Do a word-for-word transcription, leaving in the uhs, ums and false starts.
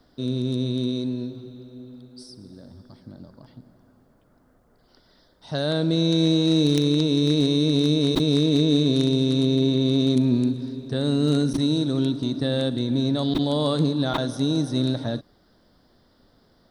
بسم الله الرحمن الرحيم. حميم تنزيل الكتاب من الله العزيز الحكيم.